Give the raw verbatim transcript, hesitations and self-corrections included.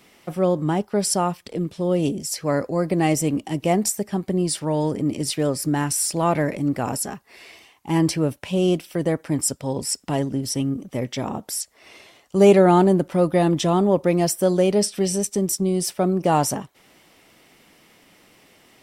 Several Microsoft employees who are organizing against the company's role in Israel's mass slaughter in Gaza, and who have paid for their principles by losing their jobs. Later on in the program, John will bring us the latest resistance news from Gaza.